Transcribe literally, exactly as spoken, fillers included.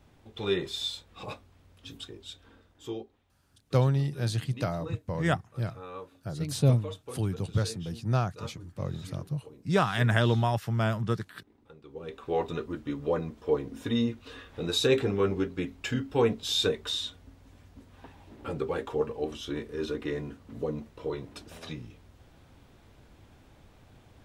place. Ha, cheapskates. So Tony en zijn gitaar op het podium. Ja, ja. ja dat so. voel je toch best een beetje naakt als je op het podium staat, toch? Ja, en helemaal voor mij omdat ik. And the y coordinate would be one point three, and the second one would be two point six, and the y coordinate obviously is again one point three.